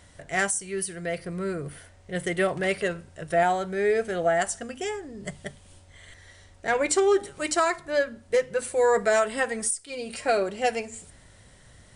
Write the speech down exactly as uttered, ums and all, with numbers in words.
ask the user to make a move. And if they don't make a, a valid move, it'll ask them again. Now we told we talked a bit before about having skinny code, having